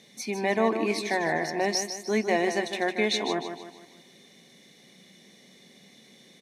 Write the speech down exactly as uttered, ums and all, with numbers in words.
to Middle Easterners, mostly those of Turkish or